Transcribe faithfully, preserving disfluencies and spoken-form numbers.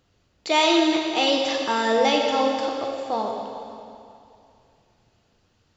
Jane ate a little food.